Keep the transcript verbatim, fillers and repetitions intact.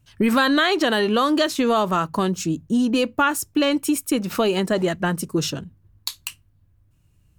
River Niger na the longest river of our country. E dey pass plenty states before e enter the Atlantic Ocean.